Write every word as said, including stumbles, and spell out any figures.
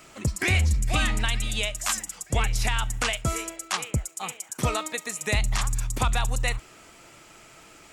Bitch, P ninety X, watch how I flex. Uh, uh, pull up if it's that, pop out with that.